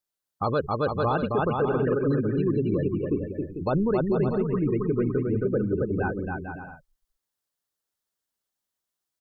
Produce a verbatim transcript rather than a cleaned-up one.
அவர் அவர் பாதிக்கப்பட்டவர்களுக்கு நிதியுதவி அறிவித்தார். வன்முறைக்கு முற்றுப்புள்ளி வைக்க வேண்டும் என்று வலியுறுத்தினார்.